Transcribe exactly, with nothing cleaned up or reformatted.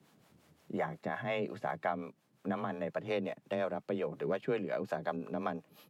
อยากจะให้อุตสาหกรรมน้ำมันในประเทศเนี่ยได้รับประโยชน์หรือว่าช่วยเหลืออุตสาหกรรมน้ำมัน